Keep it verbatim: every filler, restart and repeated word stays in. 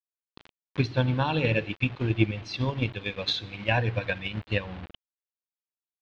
Questo animale era di piccole dimensioni e doveva assomigliare vagamente a un